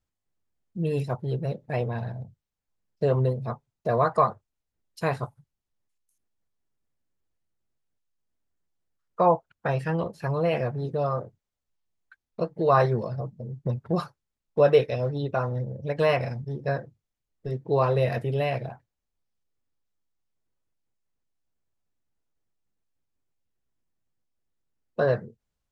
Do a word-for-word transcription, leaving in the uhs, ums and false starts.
มีครับพี่ได้ไปมาเทอมหนึ่งครับแต่ว่าก่อนใช่ครับก็ไปครั้งครั้งแรกอะพี่ก็ก็กลัวอยู่อะครับผมเหมือนกลัวกลัวเด็กอะครับพี่ตอนแรกๆอะพี่ก็คือกลัวเลยอาทิตย์แรกอะเปิด